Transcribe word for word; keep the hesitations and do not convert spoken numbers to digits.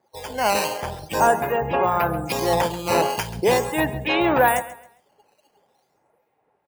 Now, I just want them. Can't you see right?